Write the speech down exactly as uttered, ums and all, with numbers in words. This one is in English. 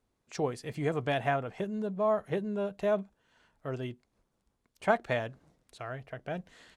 choice. If you have a bad habit of hitting the bar, hitting the tab, or the trackpad, sorry, trackpad,